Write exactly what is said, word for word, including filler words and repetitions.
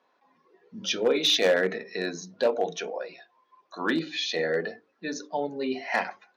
Joy shared is double joy. Grief shared is only half